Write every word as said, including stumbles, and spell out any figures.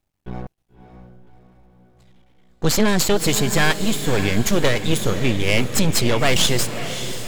古希腊修辞学家伊索原著的《伊索寓言》近期由外事